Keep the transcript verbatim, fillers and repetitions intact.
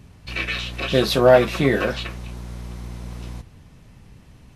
is right here.